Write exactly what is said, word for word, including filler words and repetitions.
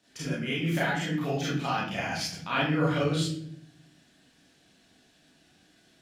to the Manufacturing Culture Podcast. I'm your host,